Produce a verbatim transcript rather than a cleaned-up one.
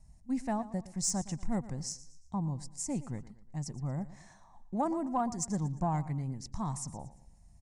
We felt that for such a purpose, almost sacred, as it were, one would want as little bargaining as possible.